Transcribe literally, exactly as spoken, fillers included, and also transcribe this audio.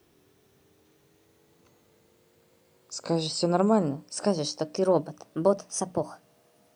скажешь все нормально скажешь что ты робот бот сапог